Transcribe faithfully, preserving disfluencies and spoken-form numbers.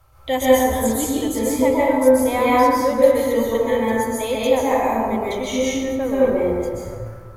Das ist das Ziel des Hintergrundlernens, wird durch sogenanntes Data Augmentation vermittelt.